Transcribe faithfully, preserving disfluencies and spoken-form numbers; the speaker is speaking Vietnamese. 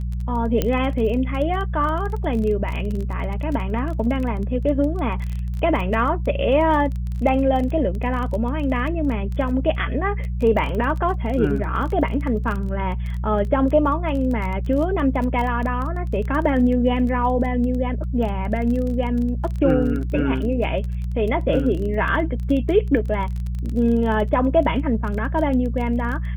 Ờ, thiệt ra thì em thấy á, có rất là nhiều bạn hiện tại là các bạn đó cũng đang làm theo cái hướng là các bạn đó sẽ ờ, đăng lên cái lượng calo của món ăn đó, nhưng mà trong cái ảnh á, thì bạn đó có thể hiện Ừ. rõ cái bảng thành phần là ờ, trong cái món ăn mà chứa năm trăm calo đó nó sẽ có bao nhiêu gam rau, bao nhiêu gam ức gà, bao nhiêu gam ức chuông Ừ. chẳng hạn Ừ. như vậy, thì nó sẽ Ừ. hiện rõ chi tiết được là ừ, ờ, trong cái bảng thành phần đó có bao nhiêu gram đó.